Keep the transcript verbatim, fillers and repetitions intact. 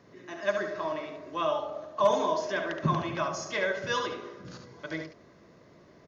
And every pony, well, almost every pony got scared Philly. I think